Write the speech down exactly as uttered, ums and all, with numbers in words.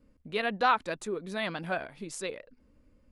Get a doctor to examine her, he said.